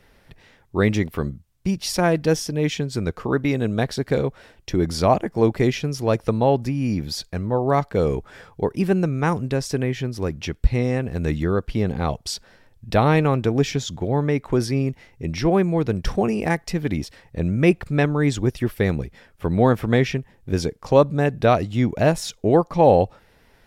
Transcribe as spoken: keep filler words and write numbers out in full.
ranging from beachside destinations in the Caribbean and Mexico to exotic locations like the Maldives and Morocco, or even the mountain destinations like Japan and the European Alps. Dine on delicious gourmet cuisine, enjoy more than twenty activities, and make memories with your family. For more information, visit club med dot U S or call